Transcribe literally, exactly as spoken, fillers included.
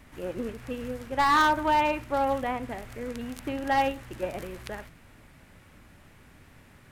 Get in his heels, get out of the way for old Dan Tucker. He's too late to get his supper.